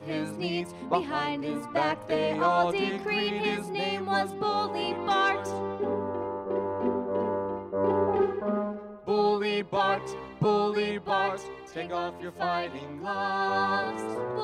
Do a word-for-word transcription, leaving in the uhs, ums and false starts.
his needs. Behind his back they all decreed his name was Bully Bart. Bully Bart, Bully Bart, take off your fighting gloves.